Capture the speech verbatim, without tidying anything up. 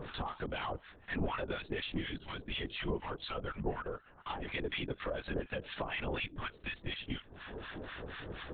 to talk about. And one of those issues was the issue of our southern border. I'm going to be the president that finally puts this issue